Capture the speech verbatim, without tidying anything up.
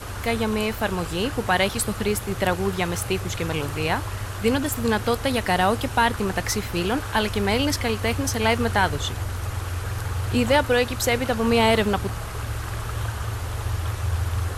Για μια εφαρμογή που παρέχει στο χρήστη τραγούδια με στίχους και μελωδία, δίνοντας τη δυνατότητα για καραόκε πάρτι μεταξύ φίλων, αλλά και με Έλληνες καλλιτέχνες σε live μετάδοση. Η ιδέα προέκυψε έπειτα από μια έρευνα που